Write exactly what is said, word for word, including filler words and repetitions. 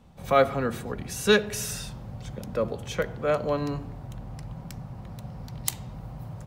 five hundred forty-six, just gonna double check that one.